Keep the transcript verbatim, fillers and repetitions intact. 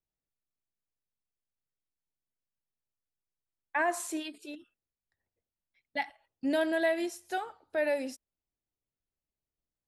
Ah, sí, sí. La- no, no la he visto, pero he visto.